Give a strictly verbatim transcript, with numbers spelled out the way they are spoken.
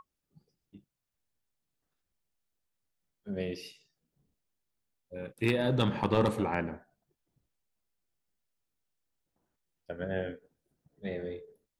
ماشي. آه، ايه اقدم حضارة في العالم؟ تمام. مية مية.